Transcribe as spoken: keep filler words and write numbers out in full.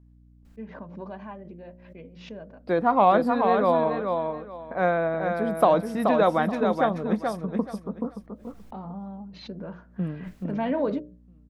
就是很符合他的这个人设的。对，他好像是那种那种呃，就是早期就在玩抽象的那种。哦，是的，嗯，反正我就